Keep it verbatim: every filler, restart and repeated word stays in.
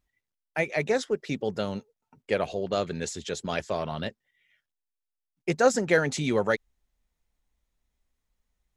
I, I guess what people don't get a hold of, and this is just my thought on it, it doesn't guarantee you a right